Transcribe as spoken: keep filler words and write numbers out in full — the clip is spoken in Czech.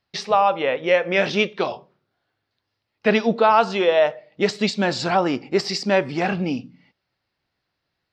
slávě je měřítko, který ukazuje, jestli jsme zralí, jestli jsme věrní.